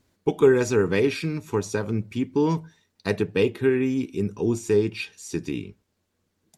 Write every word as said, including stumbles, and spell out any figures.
Book a reservation for seven people at a bakery in Osage City